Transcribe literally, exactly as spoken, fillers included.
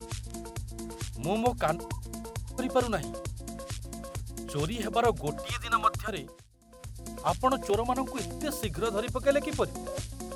ମୁଁ ମୋ କାନ କରିପାରୁ ନାହିଁ। ଚୋରି ହେବାର ଗୋଟିଏ ଦିନ ମଧ୍ୟରେ ଆପଣ ଚୋରମାନଙ୍କୁ ଏତେ ଶୀଘ୍ର ଧରି ପକାଇଲେ କିପରି?